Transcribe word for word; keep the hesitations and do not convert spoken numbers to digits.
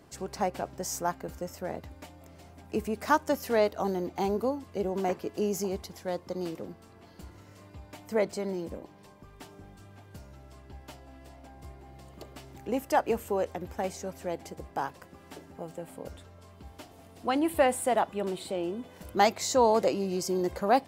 which will take up the slack of the thread. If you cut the thread on an angle, it'll make it easier to thread the needle. Thread your needle. Lift up your foot and place your thread to the back of the foot. When you first set up your machine, make sure that you're using the correct